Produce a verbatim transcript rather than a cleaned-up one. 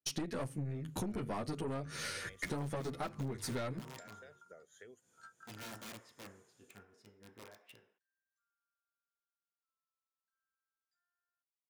steht, auf einen Kumpel wartet oder darauf wartet, abgeholt zu werden.